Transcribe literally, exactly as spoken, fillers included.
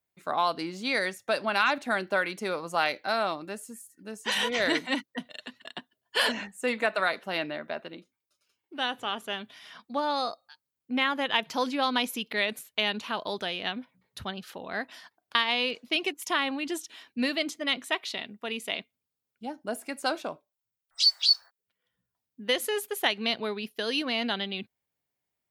for all these years. But when I've turned thirty-two, it was like, oh, this is this is weird. So you've got the right plan there, Bethany. That's awesome. Well, now that I've told you all my secrets and how old I am, twenty-four, I think it's time we just move into the next section. What do you say? Yeah, let's get social. This is the segment where we fill you in on a new